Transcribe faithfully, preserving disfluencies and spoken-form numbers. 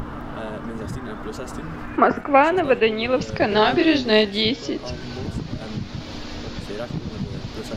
Москва, Новоданиловская набережная, десять.